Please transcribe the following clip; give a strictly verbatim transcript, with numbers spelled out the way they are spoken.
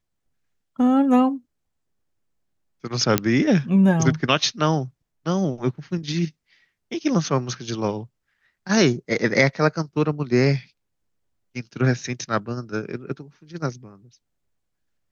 Ah, não. Você não sabia? O Não. Slipknot não. Não, eu confundi. Quem que lançou a música de LOL? Ai, é, é é aquela cantora mulher que entrou recente na banda. Eu, eu tô confundindo as bandas.